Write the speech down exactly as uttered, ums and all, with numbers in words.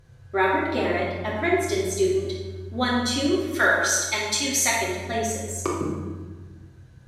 Robert Garrett, a Princeton student, won two first and two second places.